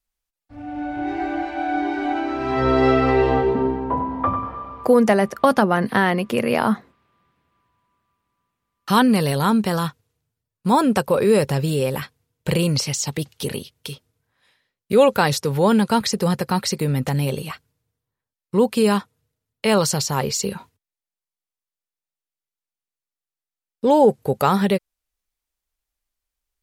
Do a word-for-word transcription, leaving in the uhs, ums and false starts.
Kuuntelet Otavan äänikirjaa. Hannele Lampela, Montako yötä vielä, prinsessa Pikkiriikki. Julkaistu vuonna kaksituhattakaksikymmentäneljä. Lukija Elsa Saisio. Luukku kahde.